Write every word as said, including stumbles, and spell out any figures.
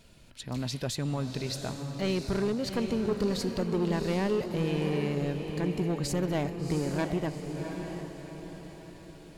O sigui, una situació molt trista. Eh, problemes que han tingut en la ciutat de Vila-real eh, que han tingut que ser de, de ràpida